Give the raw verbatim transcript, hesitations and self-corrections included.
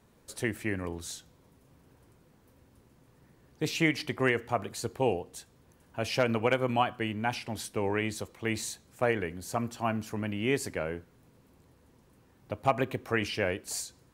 Two funerals. This huge degree of public support has shown that whatever might be national stories of police failings, sometimes from many years ago, the public appreciates